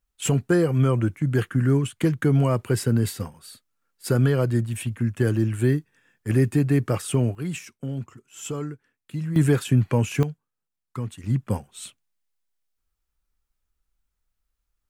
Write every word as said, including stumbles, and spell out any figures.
Son père meurt de tuberculose quelques mois après sa naissance. Sa mère a des difficultés à l'élever. Elle est aidée par son riche oncle Sol qui lui verse une pension quand il y pense.